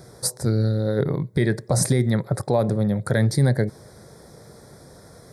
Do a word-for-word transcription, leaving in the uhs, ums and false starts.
перед последним откладыванием карантина, как